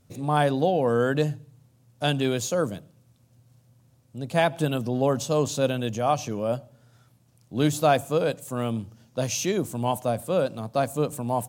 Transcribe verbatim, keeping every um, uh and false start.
my Lord unto his servant. And the captain of the Lord's host said unto Joshua, Loose thy foot from thy shoe from off thy foot, not thy foot from off